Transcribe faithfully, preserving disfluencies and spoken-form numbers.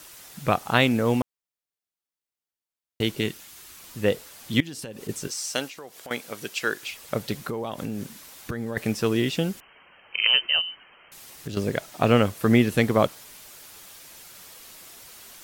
but I know my take it that you just said it's a central point of the church of to go out and bring reconciliation. Yeah. Which is like, I don't know, for me to think about